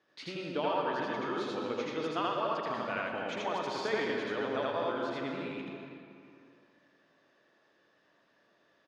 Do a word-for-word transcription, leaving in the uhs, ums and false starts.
Teen daughter is in Jerusalem, but she does not want to come back home. She wants to stay in Israel and help others in need.